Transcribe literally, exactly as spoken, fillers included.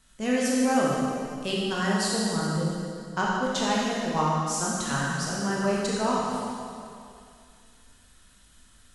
There is a road, eight miles from London, up which I have walked sometimes on my way to golf.